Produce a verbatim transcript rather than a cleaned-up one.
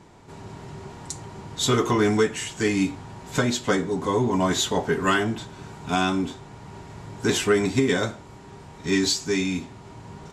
circle in which the faceplate will go when I swap it round, and this ring here is the